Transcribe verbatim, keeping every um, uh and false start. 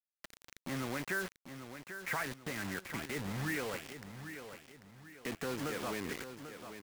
in the winter, in the winter, try to stay on your feet. It really, it really, it really, it does get windy.